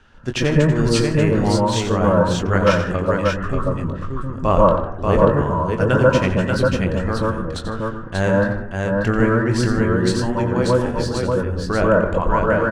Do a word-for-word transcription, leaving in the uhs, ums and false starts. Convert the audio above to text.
The change was a long stride in the direction of improvement, but later on, another change, another change occurred, and, and during research, only waste was spread upon bread.